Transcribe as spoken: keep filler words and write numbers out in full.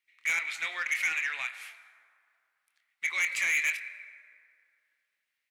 God was nowhere to be found in your life. Let me go ahead and tell you that